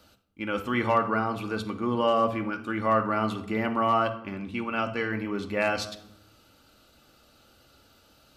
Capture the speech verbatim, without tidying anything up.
you know, three hard rounds with Ismagulov. He went three hard rounds with Gamrot, and he went out there and he was gassed